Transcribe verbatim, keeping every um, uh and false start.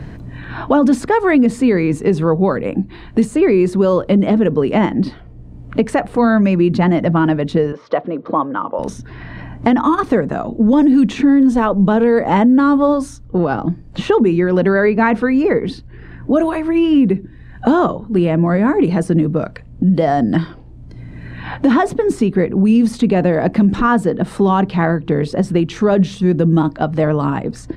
While discovering a series is rewarding, the series will inevitably end. Except for maybe Janet Ivanovich's Stephanie Plum novels. An author, though, one who churns out butter and novels, well, she'll be your literary guide for years. What do I read? Oh, Liane Moriarty has a new book. Done. The Husband's Secret weaves together a composite of flawed characters as they trudge through the muck of their lives.